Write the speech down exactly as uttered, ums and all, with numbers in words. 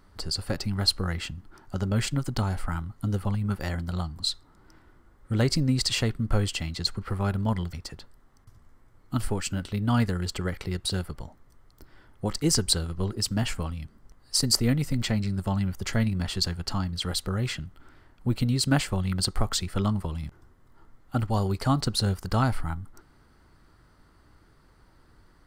affecting respiration are the motion of the diaphragm and the volume of air in the lungs. Relating these to shape and pose changes would provide a model of it. Unfortunately, neither is directly observable. What is observable is mesh volume. Since the only thing changing the volume of the training meshes over time is respiration, we can use mesh volume as a proxy for lung volume. And while we can't observe the diaphragm,